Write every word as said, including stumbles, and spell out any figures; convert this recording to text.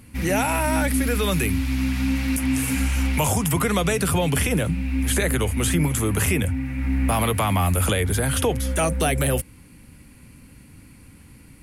Ja, ik vind het wel een ding. Maar goed, we kunnen maar beter gewoon beginnen. Sterker nog, misschien moeten we beginnen waar we een paar maanden geleden zijn gestopt. Dat lijkt me heel